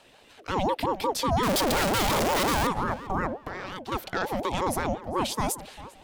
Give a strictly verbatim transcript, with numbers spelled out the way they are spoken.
And you can continue to download lift off of the Amazon wish list.